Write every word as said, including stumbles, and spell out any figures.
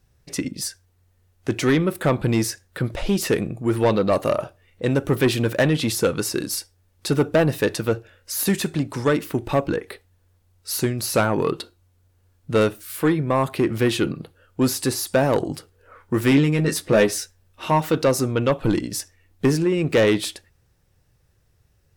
eighties, the dream of companies competing with one another in the provision of energy services to the benefit of a suitably grateful public soon soured. The free market vision was dispelled, revealing in its place half a dozen monopolies busily engaged